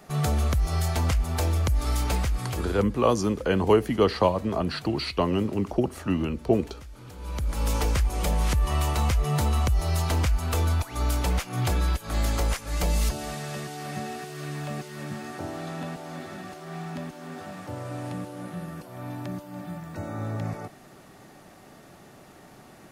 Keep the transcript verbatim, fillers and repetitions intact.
Rempler sind ein häufiger Schaden an Stoßstangen und Kotflügeln. Punkt.